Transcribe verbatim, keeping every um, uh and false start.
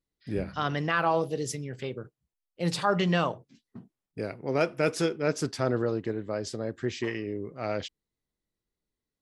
Yeah. Um, and not all of it is in your favor. And it's hard to know. Yeah. Well, that that's a, that's a ton of really good advice. And I appreciate you uh,